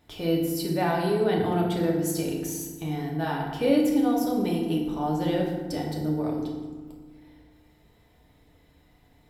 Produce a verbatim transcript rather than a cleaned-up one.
kids to value and own up to their mistakes, and that kids can also make a positive dent in the world.